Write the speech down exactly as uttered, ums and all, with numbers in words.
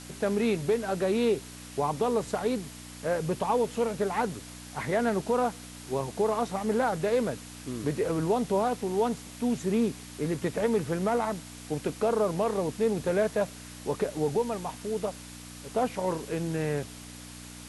التمرين بين اجاييه وعبد الله السعيد بتعوض سرعه العدل. احيانا الكره والكره اسرع من اللاعب دائما، الوان تو هات والوان تو ثري اللي بتتعمل في الملعب وبتتكرر مره واثنين وثلاثه وجمل محفوظه، تشعر ان